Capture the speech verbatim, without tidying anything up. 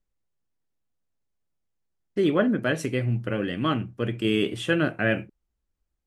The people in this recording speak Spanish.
Sí, igual me parece que es un problemón, porque yo no, a ver,